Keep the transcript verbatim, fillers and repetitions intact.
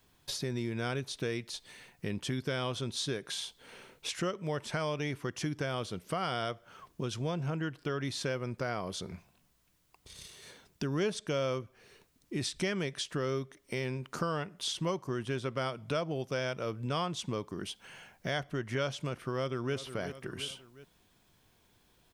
in the United States in two thousand six. Stroke mortality for two thousand five was one hundred thirty-seven thousand. The risk of ischemic stroke in current smokers is about double that of non-smokers after adjustment for other risk factors.